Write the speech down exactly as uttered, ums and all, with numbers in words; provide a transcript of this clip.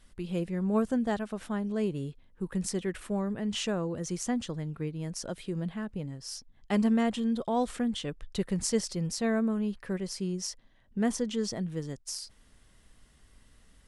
behavior more than that of a fine lady who considered form and show as essential ingredients of human happiness, and imagined all friendship to consist in ceremony, courtesies, messages, and visits.